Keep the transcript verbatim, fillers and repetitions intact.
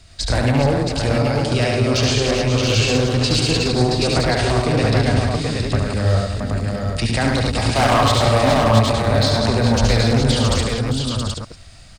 Estranha molt que hi hagi una sessió de taxistes que voldria pagar el perquè ficant tot el que fa a la nostra dona, a la nostra casa, podem mostrar